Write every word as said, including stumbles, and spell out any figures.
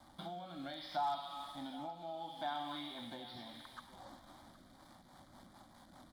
Born and raised up in a normal family in Beijing.